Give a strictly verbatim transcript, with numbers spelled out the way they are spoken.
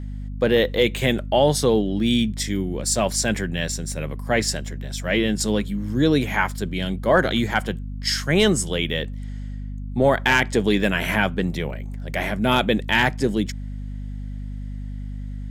but it, it can also lead to a self-centeredness instead of a Christ-centeredness, right? And so like you really have to be on guard. You have to translate it more actively than I have been doing. Like I have not been actively